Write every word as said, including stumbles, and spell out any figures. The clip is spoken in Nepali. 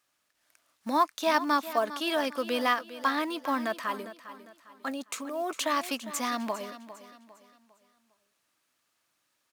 म क्याबमा फर्किरहेको बेला पानी पर्न थाल्यो अनि ठुलो ट्राफिक जाम भयो।